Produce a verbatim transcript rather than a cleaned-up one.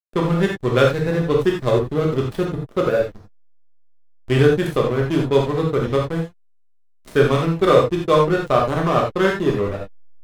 ତୁମେ ଖୋଲା ଜାଗାରେ ବସି ଖାଉଥିବା ଦୃଶ୍ୟ ଦୁଃଖଦାୟକ। ବିରତି ସମୟଟି ଉପଭୋଗ କରିବା ପାଇଁ ସେମାନଙ୍କର ଅତି କମରେ ସାଧାରଣ ଆଶ୍ରୟଟିଏ ଲୋଡ଼ା।